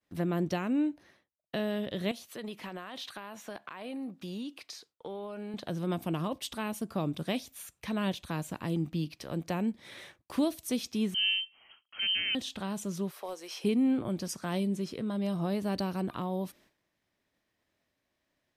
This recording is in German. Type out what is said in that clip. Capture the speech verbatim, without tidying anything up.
wenn man dann äh, rechts in die Kanalstraße einbiegt und, also wenn man von der Hauptstraße kommt, rechts Kanalstraße einbiegt und dann kurvt sich diese Straße so vor sich hin und es reihen sich immer mehr Häuser daran auf.